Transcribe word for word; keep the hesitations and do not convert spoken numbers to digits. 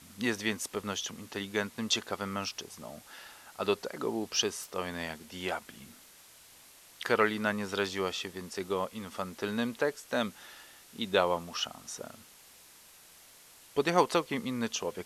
Jest więc z pewnością inteligentnym, ciekawym mężczyzną, a do tego był przystojny jak diabli. Karolina nie zraziła się więc jego infantylnym tekstem i dała mu szansę. Podjechał całkiem inny człowiek,